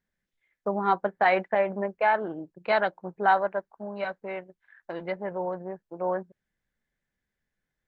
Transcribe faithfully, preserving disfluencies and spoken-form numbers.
तो वहां पर साइड साइड में क्या क्या रखूं, फ्लावर रखूं या फिर जैसे रोज रोज।